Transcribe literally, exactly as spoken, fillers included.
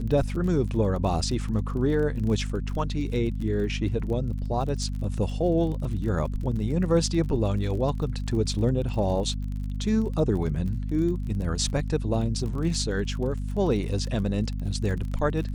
Death removed Laura Bassi from a career in which for twenty-eight years she had won the plaudits of the whole of Europe when the University of Bologna welcomed to its learned halls two other women who, in their respective lines of research, were fully as eminent as their departed